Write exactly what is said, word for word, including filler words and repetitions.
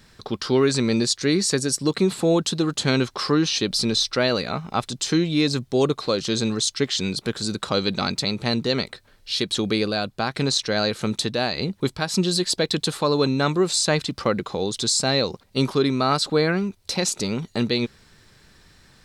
The local tourism industry says it's looking forward to the return of cruise ships in Australia after two years of border closures and restrictions because of the covid nineteen pandemic. Ships will be allowed back in Australia from today, with passengers expected to follow a number of safety protocols to sail, including mask wearing, testing and being